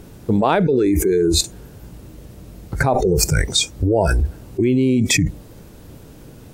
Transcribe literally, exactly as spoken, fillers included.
My belief is a couple of things. One, we need to